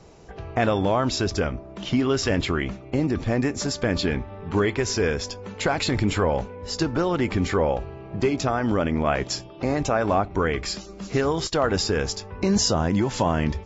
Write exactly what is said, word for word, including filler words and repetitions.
An alarm system, keyless entry, independent suspension, brake assist, traction control, stability control, daytime running lights, anti-lock brakes, hill start assist. Inside you'll find